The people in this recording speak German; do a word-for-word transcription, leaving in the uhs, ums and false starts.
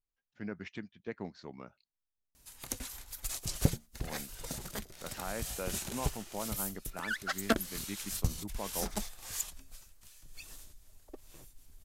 für eine bestimmte Deckungssumme. Und das heißt, da ist immer von vornherein geplant gewesen, wenn wirklich so ein Super-GAU